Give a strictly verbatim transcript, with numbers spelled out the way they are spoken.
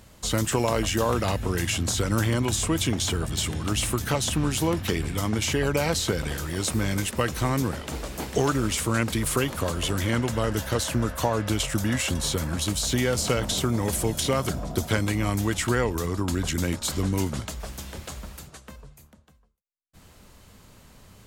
Centralized Yard Operations Center handles switching service orders for customers located on the shared asset areas managed by Conrail. Orders for empty freight cars are handled by the customer car distribution centers of C S X or Norfolk Southern, depending on which railroad originates the movement.